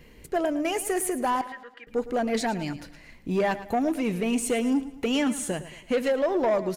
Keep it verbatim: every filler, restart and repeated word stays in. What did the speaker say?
pela necessidade do que por planejamento. E a convivência intensa revelou logo